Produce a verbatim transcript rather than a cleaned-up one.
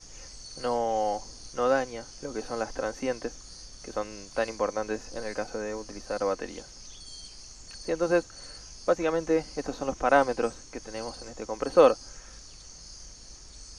no, no daña lo que son las transientes, que son tan importantes en el caso de utilizar baterías. Sí, entonces, básicamente estos son los parámetros que tenemos en este compresor.